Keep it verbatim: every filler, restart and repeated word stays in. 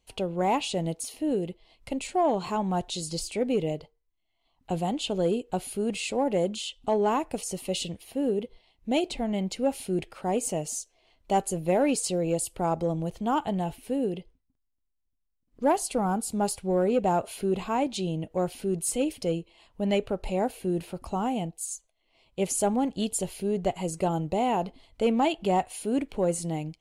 to ration its food, control how much is distributed. Eventually, a food shortage, a lack of sufficient food, may turn into a food crisis. That's a very serious problem with not enough food. Restaurants must worry about food hygiene or food safety when they prepare food for clients. If someone eats a food that has gone bad, they might get food poisoning,